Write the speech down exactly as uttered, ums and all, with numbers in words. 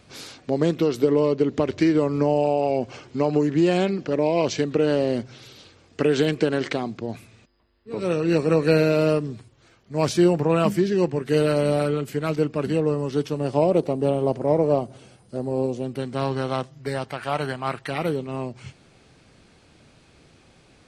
momentos de lo, del partido no, no muy bien, pero siempre presente en el campo. Yo creo, yo creo que no ha sido un problema físico porque al final del partido lo hemos hecho mejor, también en la prórroga hemos intentado de, de atacar y de marcar. Yo no,